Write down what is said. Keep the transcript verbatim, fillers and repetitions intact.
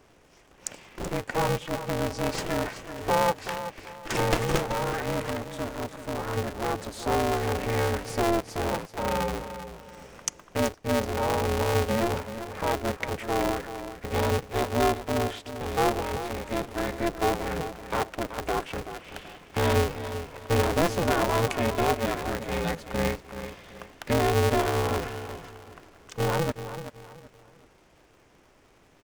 It comes with the resistor, but you are able to put four hundred watts of solar in here, so it's a, um, it is an all-module hybrid controller. Again, it will boost the low voltage, you get very good program output production. And, you know, this is our one K W Hurricane X P. And, uh,